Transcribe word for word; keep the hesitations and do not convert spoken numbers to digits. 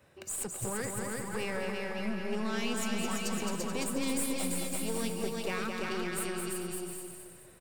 support where you realize you want to build a business and you feel like the gap is